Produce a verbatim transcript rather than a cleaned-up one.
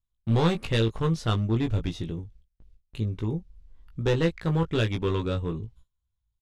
মই খেলখন চাম বুলি ভাবিছিলোঁ, কিন্তু বেলেগ কামত লাগিব লগা হ'ল।